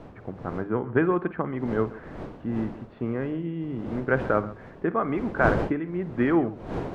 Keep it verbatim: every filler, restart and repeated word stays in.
de comprar, mas eu, vez ou outra tinha um amigo meu que, que tinha e, e me emprestava. Teve um amigo, cara, que ele me deu